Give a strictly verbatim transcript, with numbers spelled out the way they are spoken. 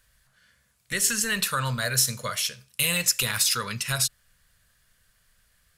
This is an internal medicine question, and it's gastrointestinal.